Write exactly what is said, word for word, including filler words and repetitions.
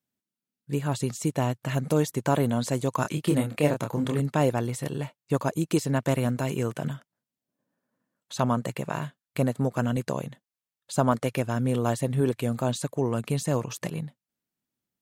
Vihasin sitä, että hän toisti tarinansa joka ikinen kerta, kun tulin päivälliselle, joka ikisenä perjantai-iltana. Samantekevää, kenet mukanani toin. Samantekevää, millaisen hylkiön kanssa kulloinkin seurustelin.